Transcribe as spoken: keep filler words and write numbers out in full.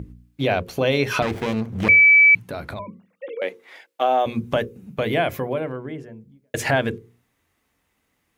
Yeah, play hyphen dot com. Anyway, um, but but yeah, for whatever reason, you guys have it